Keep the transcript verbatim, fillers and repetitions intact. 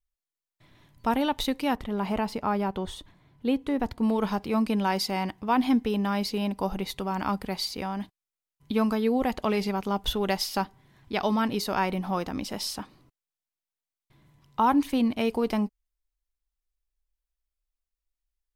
Parilla psykiatrilla heräsi ajatus, liittyivätkö murhat jonkinlaiseen vanhempiin naisiin kohdistuvaan aggressioon, jonka juuret olisivat lapsuudessa ja oman isoäidin hoitamisessa. Arnfinn ei kuitenkaan